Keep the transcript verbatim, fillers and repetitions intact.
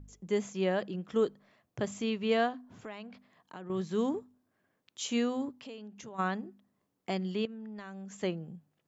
this year include Percival Frank Aroozoo, Chew Kheng Chuan, and Lim Nang Seng.